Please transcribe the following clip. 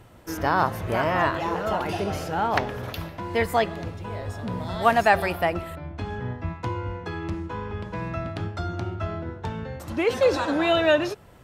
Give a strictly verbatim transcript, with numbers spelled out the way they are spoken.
Stuff, yeah. Yeah, no, I think so. There's like one of everything. This is really, really, this